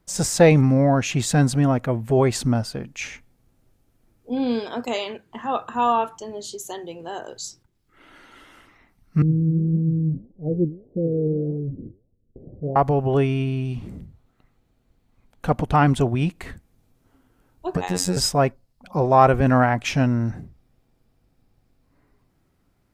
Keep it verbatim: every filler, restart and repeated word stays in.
To say more, she sends me like a voice message. Mm, okay, and how how often is she sending those? Mm, I would say probably a couple times a week. Okay. But this is like a lot of interaction